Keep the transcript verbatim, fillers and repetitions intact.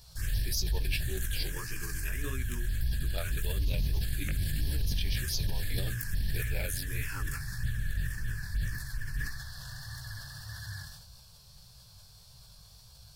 به سپاهش گفت شما جلو نیایید و دو پهلوان در نقطه‌ای دور از چشم سپاهیان به رزم هم رفت.